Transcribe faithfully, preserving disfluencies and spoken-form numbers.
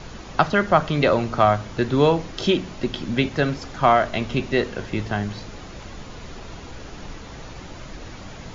After parking their own car, the duo keyed the victim's car and kicked it a few times.